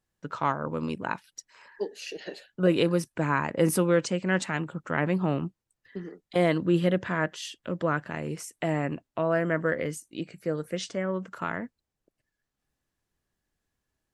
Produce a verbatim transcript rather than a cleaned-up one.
the car when we left. Oh shit. Like it was bad. And so we were taking our time driving home. Mm-hmm. And we hit a patch of black ice, and all I remember is you could feel the fishtail of the car.